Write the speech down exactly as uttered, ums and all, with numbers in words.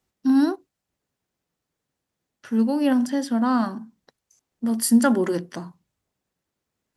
응? 불고기랑 채소랑 나 진짜 모르겠다.